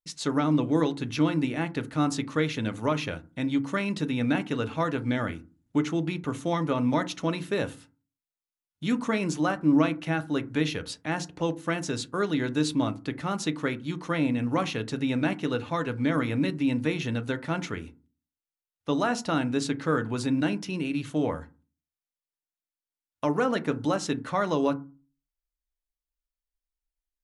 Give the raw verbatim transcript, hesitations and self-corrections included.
around the world to join the active consecration of Russia and Ukraine to the Immaculate Heart of Mary, which will be performed on March twenty-fifth. Ukraine's Latin Rite Catholic bishops asked Pope Francis earlier this month to consecrate Ukraine and Russia to the Immaculate Heart of Mary amid the invasion of their country. The last time this occurred was in nineteen eighty-four. A relic of Blessed Carlo